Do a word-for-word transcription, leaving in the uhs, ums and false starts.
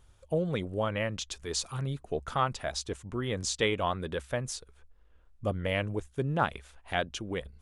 only one end to this unequal contest if Brienne stayed on the defensive. The man with the knife had to win.